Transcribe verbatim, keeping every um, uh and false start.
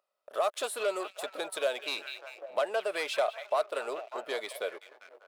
రాక్షసులను చిత్రించడానికి మన్మథవేష పాత్రను ఉపయోగిస్తారు.